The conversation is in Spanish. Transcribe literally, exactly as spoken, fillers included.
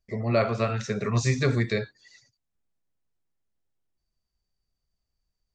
como la pasada en el centro. No sé si te fuiste.